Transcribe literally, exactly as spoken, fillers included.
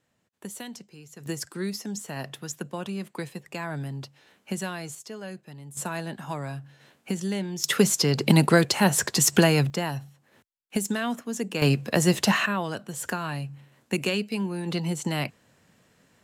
The centrepiece of this gruesome set was the body of Griffith Garamond, his eyes still open in silent horror, his limbs twisted in a grotesque display of death. His mouth was agape as if to howl at the sky, the gaping wound in his neck